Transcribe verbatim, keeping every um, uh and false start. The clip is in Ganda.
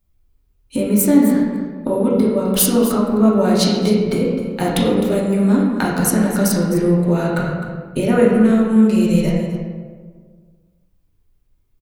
Emisana obudde bwa kusooka kuba bwa kiddedde ate oluvannyuma akasana kasoobera okwaka era bwe bunaawungeerera